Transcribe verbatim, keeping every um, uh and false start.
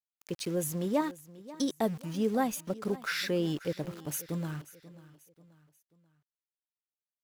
Вскочила змея и обвилась вокруг шеи этого хвостуна.